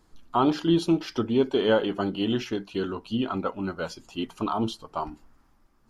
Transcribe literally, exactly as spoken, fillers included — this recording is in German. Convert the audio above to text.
Anschließend studierte er Evangelische Theologie an der Universität von Amsterdam.